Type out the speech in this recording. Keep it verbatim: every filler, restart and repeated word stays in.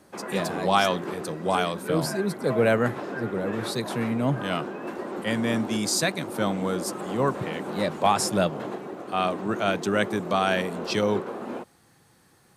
It's yeah, wild. It's a wild film. It was, it was like whatever. It was like whatever. Sixer, you know? Yeah. And then the second film was your pick. Yeah, Boss Level. Uh, uh, directed by Joe